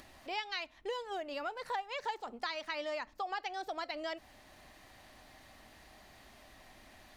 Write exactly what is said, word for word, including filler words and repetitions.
ได้ยังไงเรื่องอื่นอีกไม่เคยไม่เคยสนใจใครเลยอะส่งมาแต่เงินส่งมาแต่เงิน